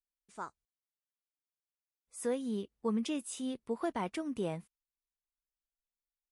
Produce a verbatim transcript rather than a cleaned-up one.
否。所以我们这期不会把重点